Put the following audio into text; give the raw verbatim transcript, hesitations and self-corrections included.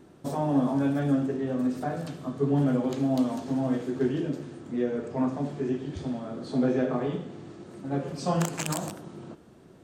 En Allemagne, en Italie et en Espagne, un peu moins malheureusement en ce moment avec le Covid, mais pour l'instant toutes les équipes sont, sont basées à Paris. On a plus de cent mille clients.